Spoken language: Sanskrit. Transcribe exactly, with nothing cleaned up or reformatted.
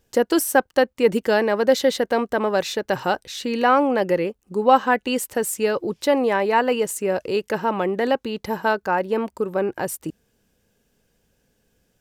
चतुःसप्तत्यधिक नवदशशतं तमवर्षतः शिलाङ्ग् नगरे गुवाहाटीस्थस्य उच्चन्यायालयस्य एकः मण्डलपीठः कार्यं कुर्वन् अस्ति।